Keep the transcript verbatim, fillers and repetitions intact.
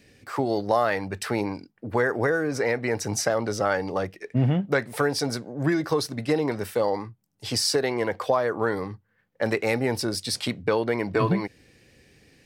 cool line between where where is ambience and sound design. Like, mm-hmm. like for instance, really close to the beginning of the film, he's sitting in a quiet room, and the ambiences just keep building and building. Mm-hmm.